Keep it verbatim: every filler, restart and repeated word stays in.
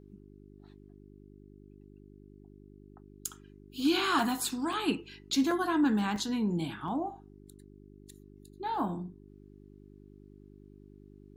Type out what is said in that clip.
Yeah, that's right. Do you know what I'm imagining now? No.